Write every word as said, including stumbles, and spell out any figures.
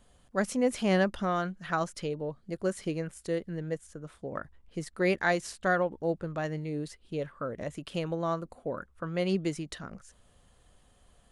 Resting his hand upon the house table, Nicholas Higgins stood in the midst of the floor, his great eyes startled open by the news he had heard as he came along the court from many busy tongues.